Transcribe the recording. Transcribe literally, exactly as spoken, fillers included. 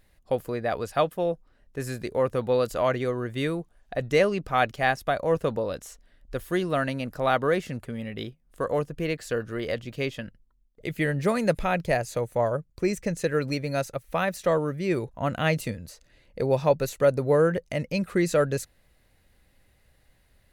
Hopefully that was helpful. This is the OrthoBullets Audio Review, a daily podcast by OrthoBullets, the free learning and collaboration community for orthopedic surgery education. If you're enjoying the podcast so far, please consider leaving us a five-star review on iTunes. It will help us spread the word and increase our discussion.